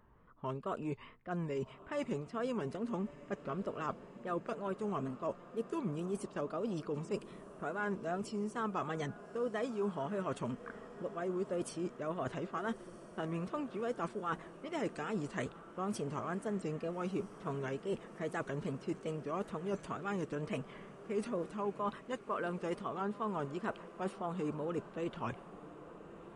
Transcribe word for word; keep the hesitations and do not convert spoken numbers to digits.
韓國瑜近嚟批評蔡英文總統不敢獨立，又不愛中華民國，亦都唔願意接受九二共識。台灣兩千三百萬人到底要何去何從？陸委會對此有何睇法呢？陳明通主委答覆話：呢啲係假議題，當前台灣真正嘅威脅同危機係習近平決定咗統一台灣嘅進程，企圖透過一國兩制台灣方案以及不放棄武力對台。